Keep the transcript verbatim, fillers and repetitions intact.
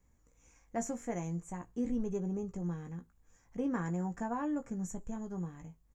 La sofferenza, irrimediabilmente umana, rimane un cavallo che non sappiamo domare,